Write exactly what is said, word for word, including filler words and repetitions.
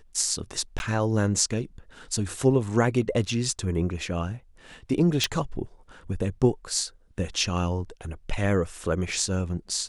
depths of this pale landscape, so full of ragged edges to an English eye, the English couple, with their books, their child, and a pair of Flemish servants,